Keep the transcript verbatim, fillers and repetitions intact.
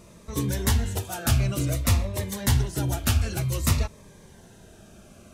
De lunes, ojalá que no se acaben nuestros aguacates, la cosecha.